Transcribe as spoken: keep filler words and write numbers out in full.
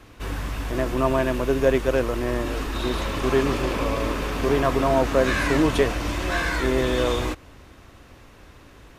એને ગુનામાં એને મદદગારી કરેલ અને જે ચોરીનું ચોરીના ગુનામાં ઉપર સોનું છે એ